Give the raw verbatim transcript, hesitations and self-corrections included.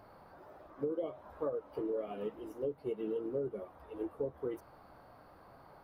Murdoch Park and Ride is located in Murdoch and incorporates